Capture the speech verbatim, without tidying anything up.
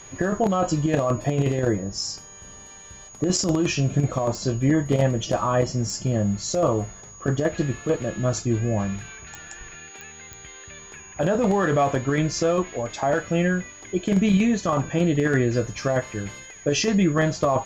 Be careful not to get on painted areas. This solution can cause severe damage to eyes and skin, so protective equipment must be worn. Another word about the green soap or tire cleaner, it can be used on painted areas of the tractor, but should be rinsed off